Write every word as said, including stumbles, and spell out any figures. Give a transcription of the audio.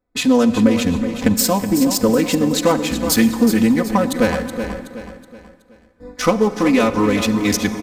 Additional information, consult the installation instructions included in your parts bag. Trouble-free operation is